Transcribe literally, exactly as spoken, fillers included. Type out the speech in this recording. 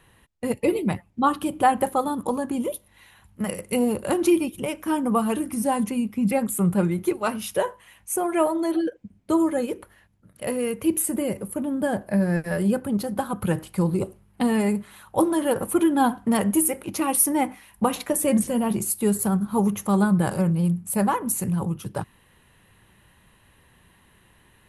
E, öyle mi? Marketlerde falan olabilir. E, e, öncelikle karnabaharı güzelce yıkayacaksın tabii ki başta. Sonra onları doğrayıp e, tepside fırında e, yapınca daha pratik oluyor. E, onları fırına e, dizip içerisine başka sebzeler istiyorsan havuç falan da örneğin sever misin havucu da?